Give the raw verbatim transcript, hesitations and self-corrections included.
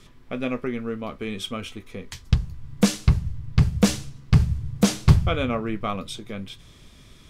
And then I bring in room might be and it's mostly kick. And then I rebalance again.